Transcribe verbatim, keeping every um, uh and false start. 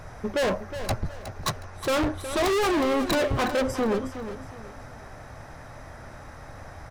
dos son solamente aproximaciones.